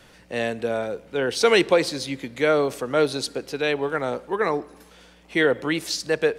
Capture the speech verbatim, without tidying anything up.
And uh, there are so many places you could go for Moses, but today we're gonna we're gonna hear a brief snippet